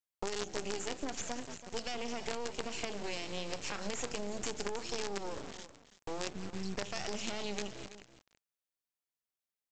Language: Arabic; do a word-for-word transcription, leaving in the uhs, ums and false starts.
والتجهيزات نفسها بيبقى ليها جو كده حلو، يعني بتحمسك ان انت تروحي و... وتتفائلي يعني بيه.